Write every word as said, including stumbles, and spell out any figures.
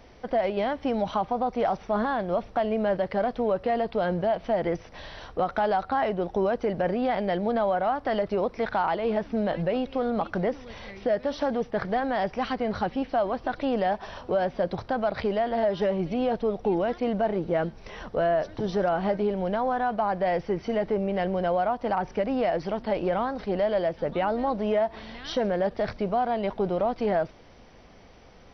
أيام في محافظة أصفهان وفقا لما ذكرته وكالة أنباء فارس. وقال قائد القوات البرية أن المناورات التي أطلق عليها اسم بيت المقدس ستشهد استخدام أسلحة خفيفة وثقيلة وستختبر خلالها جاهزية القوات البرية. وتجرى هذه المناورة بعد سلسلة من المناورات العسكرية أجرتها إيران خلال الأسابيع الماضية شملت اختبارا لقدراتها